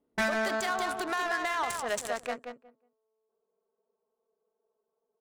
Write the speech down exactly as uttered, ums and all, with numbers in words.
What the devil's the matter now? Said a second.